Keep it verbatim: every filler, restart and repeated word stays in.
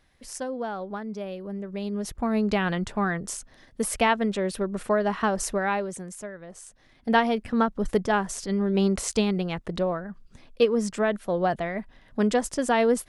So well one day when the rain was pouring down in torrents. The scavengers were before the house where I was in service, and I had come up with the dust and remained standing at the door. It was dreadful weather, when just as I was